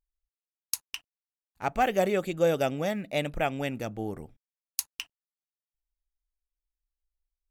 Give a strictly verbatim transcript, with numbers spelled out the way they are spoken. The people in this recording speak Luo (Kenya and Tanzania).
Apar gariyo kigoyo gang'wen en prang'wen gaboro.